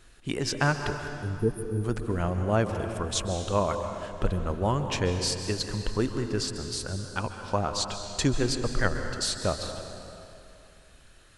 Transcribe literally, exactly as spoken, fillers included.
He is active and good over the ground, lively for a small dog, but in a long chase is completely distanced and outclassed to his apparent disgust.